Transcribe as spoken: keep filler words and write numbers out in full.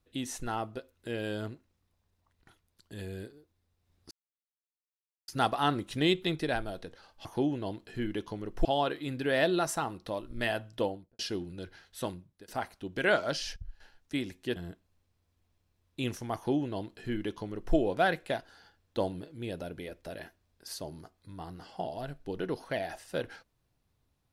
i snabb eh, eh, snabb anknytning till det här mötet om hur det kommer att på har individuella samtal med de personer som de facto berörs, vilket eh, information om hur det kommer att påverka de medarbetare som man har, både då chefer